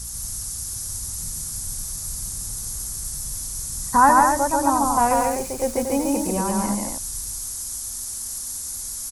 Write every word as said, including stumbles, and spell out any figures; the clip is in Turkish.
Servis var ama servis işte dediğin gibi yani.